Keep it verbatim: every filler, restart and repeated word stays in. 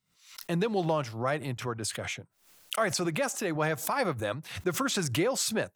And then we'll launch right into our discussion. All right, so the guests today, we'll have five of them. The first is Gail Smith.